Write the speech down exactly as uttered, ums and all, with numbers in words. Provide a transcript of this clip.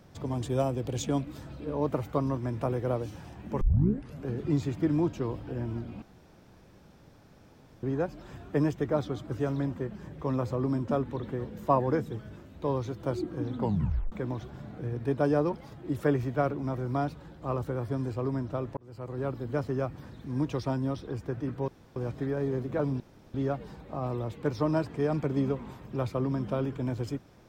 como ansiedad, depresión eh, o trastornos mentales graves. Por eh, insistir mucho en vidas, en este caso especialmente con la salud mental, porque favorece todas estas eh, cosas que hemos eh, detallado, y felicitar una vez más a la Federación de Salud Mental por desarrollar desde hace ya muchos años este tipo de actividad y dedicar un día a las personas que han perdido la salud mental y que necesitan